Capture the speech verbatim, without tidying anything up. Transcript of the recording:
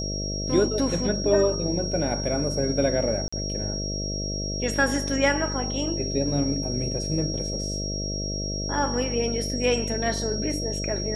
Yo ¿Tu, tu de momento, de momento nada, esperando salir de la carrera, más que nada. ¿Qué estás estudiando, Joaquín? Estoy estudiando administración de empresas. Ah, muy bien. Yo estudié International Business, que al final